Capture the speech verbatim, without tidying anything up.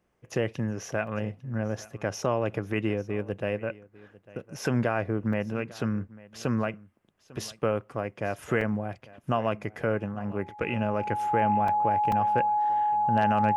taking is certainly realistic. I saw like a video the other day that, that some guy who had made like some some like bespoke like a framework, not like a coding language, but you know, like a framework working off it, and then on a